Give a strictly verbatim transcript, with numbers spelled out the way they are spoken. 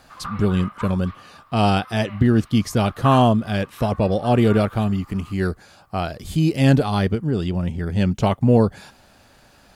brilliant gentlemen, uh, at beer with geeks dot com, at thought bubble audio dot com. You can hear uh, he and I, but really you want to hear him talk more.